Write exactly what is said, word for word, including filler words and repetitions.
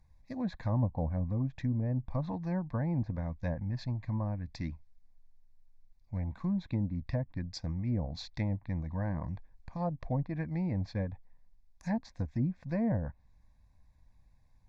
It was comical how those two men puzzled their brains about that missing commodity. When Coonskin detected some meal stamped in the ground, Pod pointed at me and said, "That's the thief there."